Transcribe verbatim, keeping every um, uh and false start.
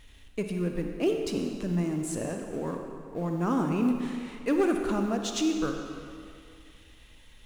If you had been eighteen, the man said, or, or nine, it would have come much cheaper.